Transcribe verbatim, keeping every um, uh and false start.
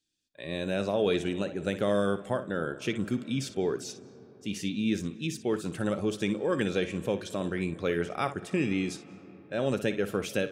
And as always, we'd like to thank our partner, Chicken Coop Esports. C C E is an esports and tournament hosting organization focused on bringing players opportunities that want to take their first step